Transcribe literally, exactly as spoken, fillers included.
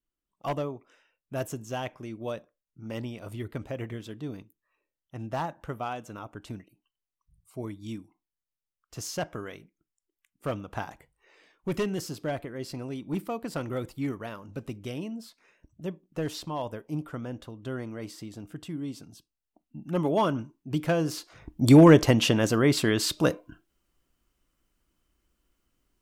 Although that's exactly what many of your competitors are doing. And that provides an opportunity for you to separate from the pack. Within This Is Bracket Racing Elite, we focus on growth year-round, but the gains, they're, they're small, they're incremental during race season for two reasons. Number one, because your attention as a racer is split.